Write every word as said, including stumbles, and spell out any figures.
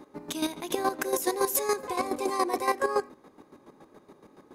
結局その全てがまたこ